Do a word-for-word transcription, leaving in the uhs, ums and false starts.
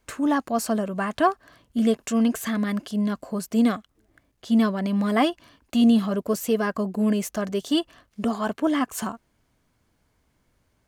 ठुला पसलहरूबाट इलेक्ट्रोनिक सामान किन्न खोज्दिनँ किनभने मलाई तिनीहरूको सेवाको गुणस्तरदेखि डर पो लाग्छ।